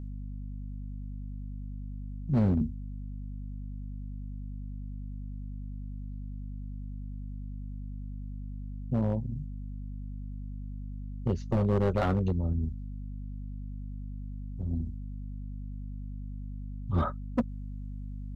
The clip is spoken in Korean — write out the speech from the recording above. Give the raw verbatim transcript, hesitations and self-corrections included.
음. 어, 에스파 노래를 아는 게 많이. 음. 아,